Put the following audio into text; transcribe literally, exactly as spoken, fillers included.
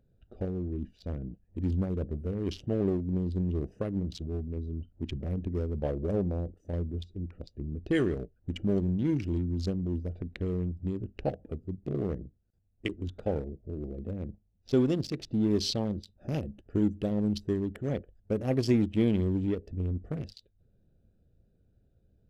coral reef sand. It is made up of various small organisms or fragments of organisms which are bound together by well-marked fibrous encrusting material, which more than usually resembles that occurring near the top of the boring. It was coral all the way down. So within sixty years science had proved Darwin's theory correct, but Agassiz Junior was yet to be impressed.